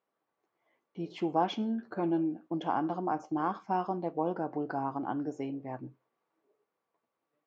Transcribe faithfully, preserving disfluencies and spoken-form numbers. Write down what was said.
Die Tschuwaschen können unter anderem als Nachfahren der Wolga-Bulgaren angesehen werden.